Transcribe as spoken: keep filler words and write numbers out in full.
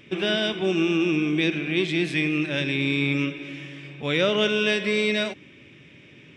عذاب من رجز أليم ويرى الذين